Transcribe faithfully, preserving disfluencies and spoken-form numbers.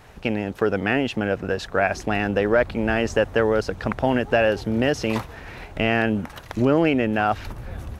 And for the management of this grassland, they recognized that there was a component that is missing, and willing enough